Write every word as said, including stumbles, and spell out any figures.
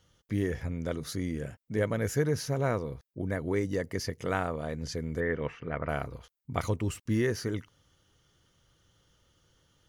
Pies Andalucía, de amaneceres salados, una huella que se clava en senderos labrados. Bajo tus pies el